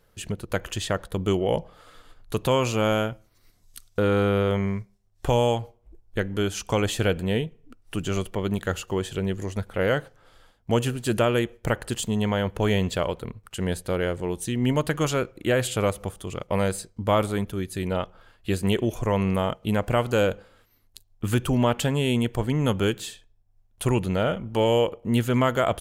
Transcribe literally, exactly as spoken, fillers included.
Myśmy to tak czy siak to było, to to, że ym, po jakby szkole średniej, tudzież odpowiednikach szkoły średniej w różnych krajach, młodzi ludzie dalej praktycznie nie mają pojęcia o tym, czym jest teoria ewolucji, mimo tego, że ja jeszcze raz powtórzę, ona jest bardzo intuicyjna, jest nieuchronna i naprawdę wytłumaczenie jej nie powinno być trudne, bo nie wymaga absolutnie